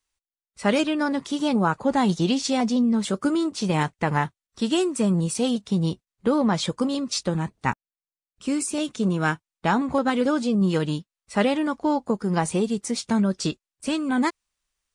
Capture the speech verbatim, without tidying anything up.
サレルノの起源は古代ギリシア人の植民地であったが、紀元前に世紀にローマ植民地となった。きゅう世紀にはランゴバルド人によりサレルノ公国が成立した後、せんなな